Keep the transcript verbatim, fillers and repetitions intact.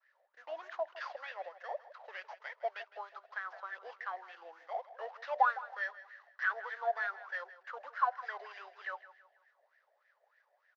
Benim çok işime yaradı. Süreçte bebek doğduktan sonra ilk hamleliğimde öfke dansı, kandırma dansı, çocuk hakları ile ilgili